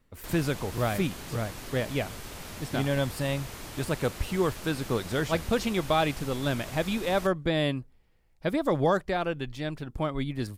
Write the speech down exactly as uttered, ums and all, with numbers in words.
a physical right, feat. Right, right, yeah. It's not. You know what I'm saying? Just like a pure physical exertion. Like pushing your body to the limit. Have you ever been, have you ever worked out at the gym to the point where you just